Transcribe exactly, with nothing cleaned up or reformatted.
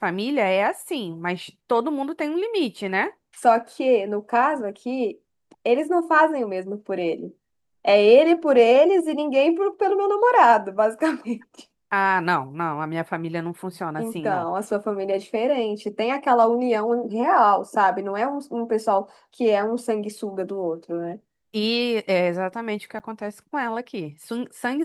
Família é assim, mas todo mundo tem um limite, né? Só que, no caso aqui, eles não fazem o mesmo por ele. É ele por eles e ninguém por- pelo meu namorado, basicamente. Ah, não, não, a minha família não funciona assim, não. Então, a sua família é diferente. Tem aquela união real, sabe? Não é um, um pessoal que é um sanguessuga do outro, né? E é exatamente o que acontece com ela aqui. Sun-